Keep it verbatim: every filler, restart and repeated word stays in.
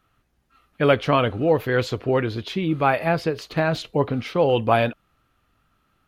Electronic warfare support is achieved by assets tasked or controlled by an